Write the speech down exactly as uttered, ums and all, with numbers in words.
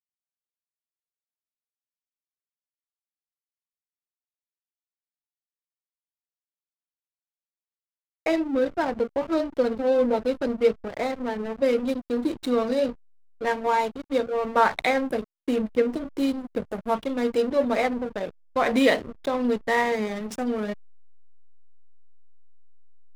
Em mới vào được có hơn tuần thôi mà cái phần việc của em là nó về nghiên cứu thị trường ấy. Là ngoài cái việc mà em phải tìm kiếm thông tin kiểu tổng hợp trên máy tính thôi mà em còn phải gọi điện cho người ta này, xong rồi